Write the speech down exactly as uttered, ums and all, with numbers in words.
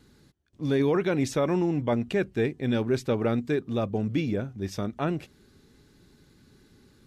Le organizaron un banquete en el restaurante La Bombilla de San Ángel.